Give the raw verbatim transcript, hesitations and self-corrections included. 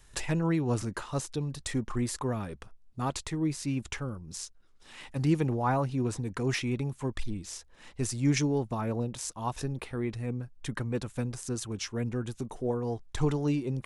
Henry was accustomed to prescribe, not to receive terms, and even while he was negotiating for peace, his usual violence often carried him to commit offenses which rendered the quarrel totally